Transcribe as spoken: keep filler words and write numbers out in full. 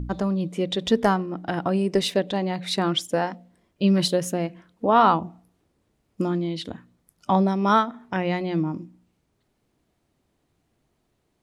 Nietzsche, czy czytam o jej doświadczeniach w książce i myślę sobie, wow, no nieźle. Ona ma, a ja nie mam.